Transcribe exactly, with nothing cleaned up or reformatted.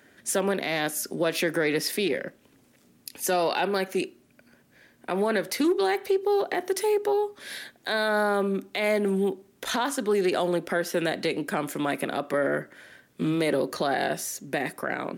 someone asks, what's your greatest fear? So I'm like the, I'm one of two Black people at the table. Um, and possibly the only person that didn't come from like an upper middle class background.